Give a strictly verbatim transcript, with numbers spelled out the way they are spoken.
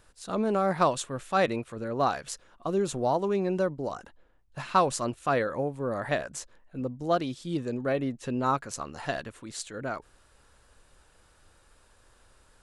Some in our house were fighting for their lives, others wallowing in their blood. The house on fire over our heads, and the bloody heathen ready to knock us on the head if we stirred out.